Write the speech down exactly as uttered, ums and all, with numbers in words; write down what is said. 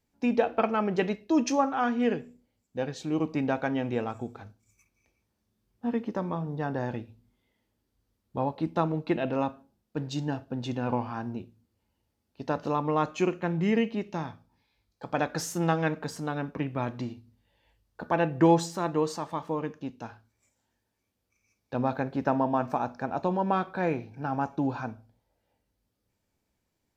tidak pernah menjadi tujuan akhir dari seluruh tindakan yang dia lakukan. Mari kita menyadari bahwa kita mungkin adalah penjina-penjina rohani. Kita telah melacurkan diri kita kepada kesenangan-kesenangan pribadi, kepada dosa-dosa favorit kita. Dan bahkan kita memanfaatkan atau memakai nama Tuhan